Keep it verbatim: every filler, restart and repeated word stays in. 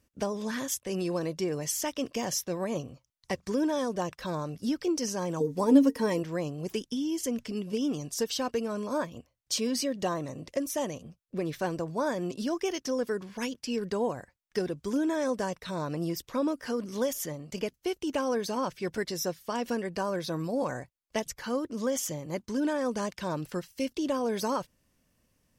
The last thing you want to do is second-guess the ring. At Blue Nile dot com, you can design a one-of-a-kind ring with the ease and convenience of shopping online. Choose your diamond and setting. When you find the one, you'll get it delivered right to your door. Go to Blue Nile dot com and use promo code LISTEN to get fifty dollars off your purchase of five hundred dollars or more. That's code LISTEN at Blue Nile dot com for fifty dollars off.